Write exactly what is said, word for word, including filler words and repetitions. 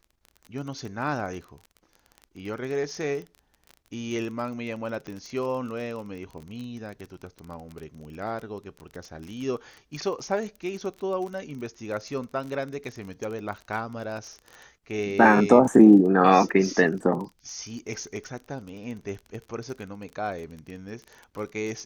Yo no sé nada, dijo. Y yo regresé y el man me llamó la atención, luego me dijo, mira, que tú te has tomado un break muy largo, que por qué has salido. Hizo, ¿sabes qué? Hizo toda una investigación tan grande que se metió a ver las cámaras, Tanto que... así, no, qué Sí, intenso. sí, ex- exactamente, es, es por eso que no me cae, ¿me entiendes? Porque es,